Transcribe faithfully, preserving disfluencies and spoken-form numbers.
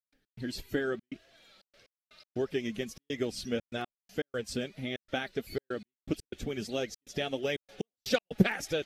Here's Farabee working against Eaglesmith. Now Ferentsen hands back to Farabee, puts it between his legs, it's down the lane. Shuttle past it.